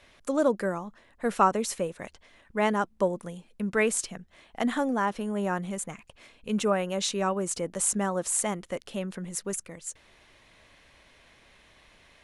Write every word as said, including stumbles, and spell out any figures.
The little girl, her father's favorite, ran up boldly, embraced him, and hung laughingly on his neck, enjoying as she always did the smell of scent that came from his whiskers.